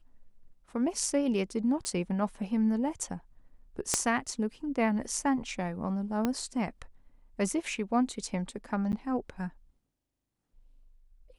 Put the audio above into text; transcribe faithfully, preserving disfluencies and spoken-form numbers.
For Miss Celia did not even offer him the letter, but sat looking down at Sancho on the lower step, as if she wanted him to come and help her.